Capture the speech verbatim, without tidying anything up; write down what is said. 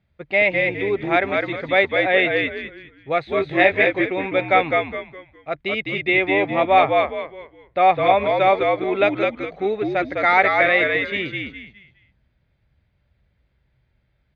के हिंदू धर्म सिखबैत अछि वसुधैव कुटुम्बकम अतिथि देवो भव, तऽ हम सब कुलक खूब सत्कार करैत छी।